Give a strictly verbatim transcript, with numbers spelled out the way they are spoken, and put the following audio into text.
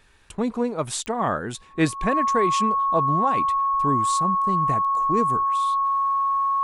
Twinkling of stars is penetration of light through something that quivers.